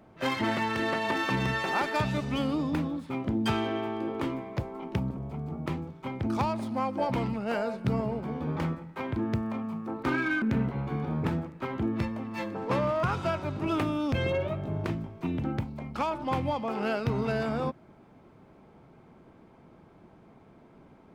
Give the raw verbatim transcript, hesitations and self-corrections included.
I got the blues, 'cause my woman has gone. Oh, I got the blues, 'cause my woman has left.